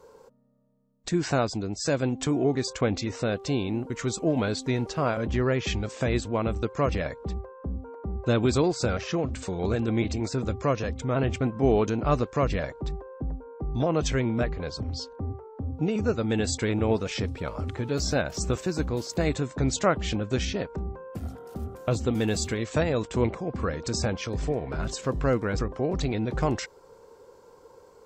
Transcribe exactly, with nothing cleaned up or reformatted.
two thousand seven to August twenty thirteen, which was almost the entire duration of Phase one of the project. There was also a shortfall in the meetings of the Project Management Board and other project monitoring mechanisms. Neither the ministry nor the shipyard could assess the physical state of construction of the ship, as the ministry failed to incorporate essential formats for progress reporting in the contract.